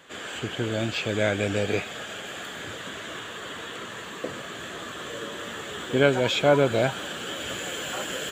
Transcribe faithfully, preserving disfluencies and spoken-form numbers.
Sütüven şelaleleri. Biraz aşağıda da